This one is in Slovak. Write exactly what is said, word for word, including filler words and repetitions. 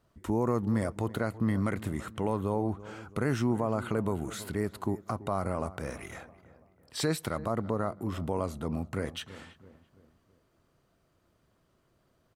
Pôrodmi a potratmi mŕtvych plodov prežúvala chlebovú striedku a párala périe. Sestra Barbora už bola z domu preč.